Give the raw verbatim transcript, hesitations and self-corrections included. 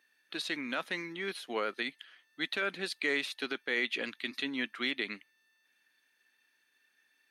Noticing nothing newsworthy, we turned his gaze to the page and continued reading.